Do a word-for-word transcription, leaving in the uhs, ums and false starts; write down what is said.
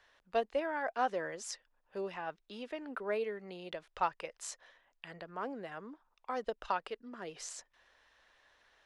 But there are others who have even greater need of pockets, and among them are the pocket mice.